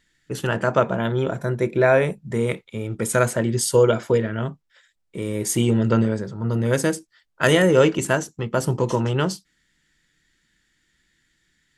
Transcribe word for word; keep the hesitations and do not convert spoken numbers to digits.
Es una etapa para mí bastante clave de eh, empezar a salir solo afuera, ¿no? Eh, sí, un montón de veces, un montón de veces. A día de hoy quizás me pasa un poco menos